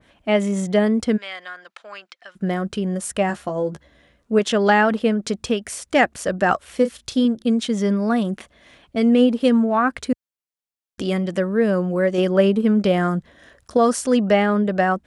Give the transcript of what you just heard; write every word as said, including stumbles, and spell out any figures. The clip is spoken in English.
as is done to men on the point of mounting the scaffold, which allowed him to take steps about fifteen inches in length, and made him walk to the end of the room, where they laid him down, closely bound about